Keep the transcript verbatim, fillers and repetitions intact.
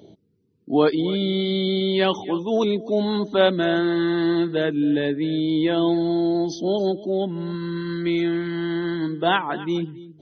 وَإِن يَخْذُلْكُمْ فَمَنْ ذَا الَّذِي يَنْصُرُكُمْ مِنْ بَعْدِهِ